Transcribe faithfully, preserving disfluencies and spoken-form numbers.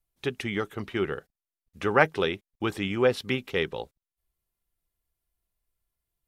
to your computer directly with a U S B cable.